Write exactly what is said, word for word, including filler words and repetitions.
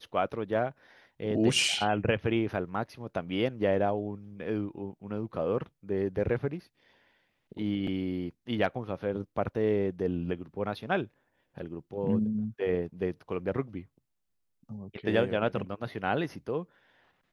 cuatro ya, eh, tenía Ush. al referees al máximo también, ya era un, edu- u- un educador de, de referees y, y ya comenzó a hacer parte de- del, del grupo nacional, el grupo Mm, de, de Colombia Rugby. ok, Entonces ya, ya no hay ok. torneos nacionales y todo,